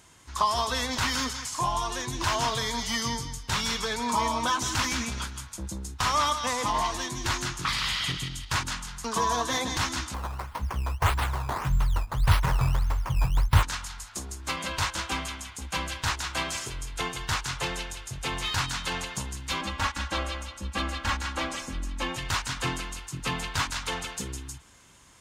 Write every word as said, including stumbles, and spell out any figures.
Calling you, calling, calling you, even in my sleep. Oh, baby, calling you, calling you.